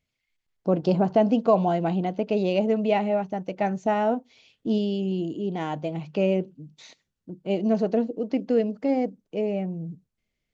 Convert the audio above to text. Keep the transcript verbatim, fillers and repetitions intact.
porque es bastante incómodo. Imagínate que llegues de un viaje bastante cansado y, y nada, tengas que... eh, nosotros uti- tuvimos que em,